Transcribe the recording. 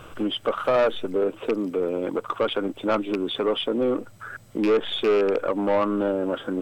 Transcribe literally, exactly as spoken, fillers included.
משפחה שבעצם בתקופה שאני צילמתי שזה שלוש שנים, יש המון מה שאני